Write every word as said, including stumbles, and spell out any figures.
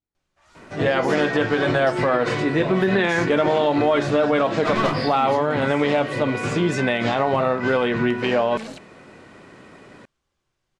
Yeah, we're gonna dip it in there first. You dip them in there. Get them a little moist so that way it'll pick up the flour. And then we have some seasoning. I don't want to really reveal.